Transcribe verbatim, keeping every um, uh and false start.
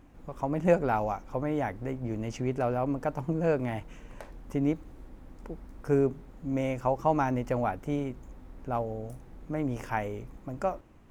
เพราะเขาไม่เลือกเราอ่ะเขาไม่อยากได้อยู่ในชีวิตเราแล้วมันก็ต้องเลิกไงทีนี้คือเมย์เขาเข้ามาในจังหวะที่เราไม่มีใครมันก็